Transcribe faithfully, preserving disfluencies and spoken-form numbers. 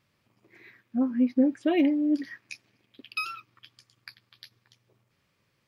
Oh, he's so excited.